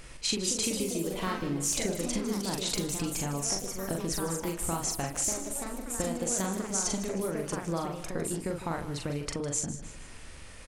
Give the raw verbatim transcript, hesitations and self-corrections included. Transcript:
She was too busy with happiness to have attended much to his details of his worldly prospects, but at the sound of his tender words of love her eager heart was ready to listen.